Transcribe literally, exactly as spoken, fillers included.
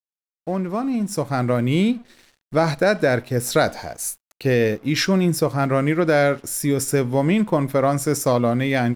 عنوان این سخنرانی وحدت در کثرت هست که ایشون این سخنرانی رو در سی و سومین کنفرانس سالانه